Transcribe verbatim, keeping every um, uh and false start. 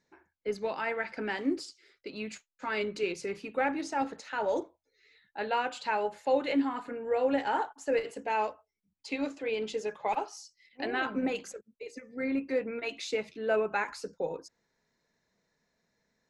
is what I recommend that you try and do. So if you grab yourself a towel, a large towel, fold it in half and roll it up so it's about two or three inches across, and that makes it's a really good makeshift lower back support.